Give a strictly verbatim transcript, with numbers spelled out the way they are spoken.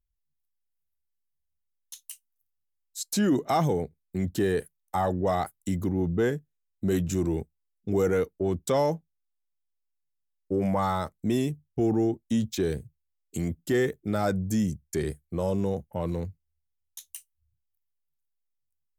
Stew ahụ nke agwa igurube mejuru nwere ụtọ umami pụrụ iche nke na-adịte n'ọnụ ọnụ.